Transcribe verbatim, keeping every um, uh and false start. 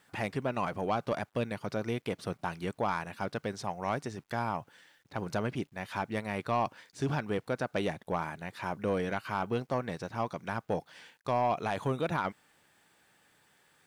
แพงขึ้นมาหน่อยเพราะว่าตัว Apple เนี่ยเขาจะเรียกเก็บส่วนต่างเยอะกว่านะครับจะเป็นสองร้อยเจ็ดสิบเก้าถ้าผมจำไม่ผิดนะครับยังไงก็ซื้อผ่านเว็บก็จะประหยัดกว่านะครับโดยราคาเบื้องต้นเนี่ยจะเท่ากับหน้าปกก็หลายคนก็ถาม